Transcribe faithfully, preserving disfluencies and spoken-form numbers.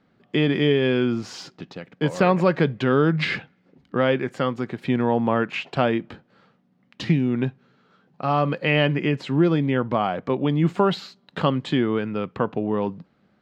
It is... Detect Bard. It sounds like a dirge, right? It sounds like a funeral march type tune. Um, and it's really nearby. But when you first come to in the Purple World,